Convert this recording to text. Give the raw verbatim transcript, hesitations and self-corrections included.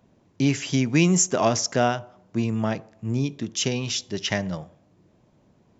if he wins the Oscar we might need to change the channel